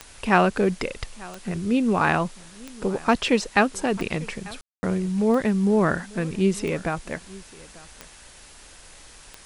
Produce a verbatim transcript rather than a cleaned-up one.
Calico did, and meanwhile, the watchers outside the entrance were growing more and more uneasy about their